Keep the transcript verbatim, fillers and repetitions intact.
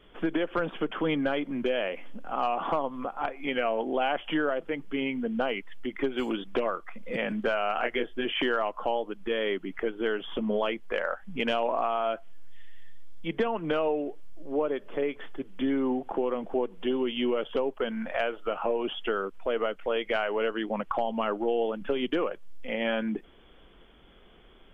the difference between night and day. Uh, um, I, you know, last year I think being the night because it was dark, and uh, I guess this year I'll call the day because there's some light there. You know, uh, you don't know what it takes to do, quote unquote, do a U S Open as the host or play-by-play guy, whatever you want to call my role, until you do it. And